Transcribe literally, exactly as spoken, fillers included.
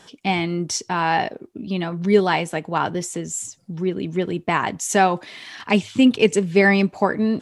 and, uh, you know, realize like, wow, this is really, really bad. So I think it's very important